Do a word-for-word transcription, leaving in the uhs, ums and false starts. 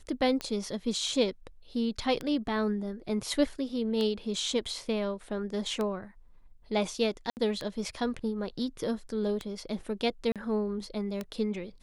the benches of his ship, he tightly bound them, and swiftly he made his ship sail from the shore, lest yet others of his company might eat of the lotus and forget their homes and their kindred.